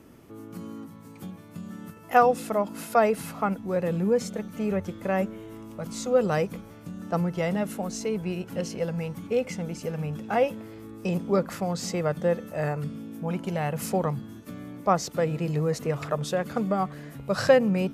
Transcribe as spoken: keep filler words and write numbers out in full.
elf vraag vyf gaan oor 'n loosstruktuur wat jy kry wat so lyk, dan moet jy nou vir ons sê wie is element X en wie is element Y en ook vir ons sê watter um, molekulêre vorm pas by hierdie loosdiagram. So ek gaan maar begin met